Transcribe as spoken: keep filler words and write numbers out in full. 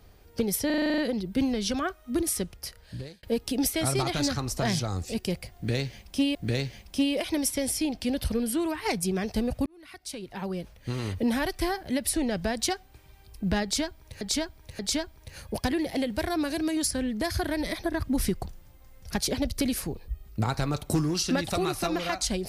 بين الس... بين الجمعه وبين السبت. كي مستانسين احنا خمسطاش جانفي هكاك باهي كي باهي كي احنا مستانسين كي ندخلوا نزوروا عادي معناتها ما يقولوا لنا حتى شيء الاعوان. نهارتها لبسونا باجه باجه باجه باجه وقالوا لنا الا البرة ما غير ما يوصل للداخل رانا احنا نراقبوا فيكم خاطش احنا بالتليفون معناتها ما تقولوش اللي ثم ثوره ما حد شيء